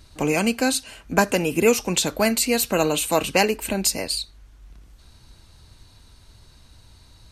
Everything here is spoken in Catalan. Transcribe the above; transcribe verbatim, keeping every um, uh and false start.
napoleòniques va tenir greus conseqüències per a l'esforç bèl·lic francès.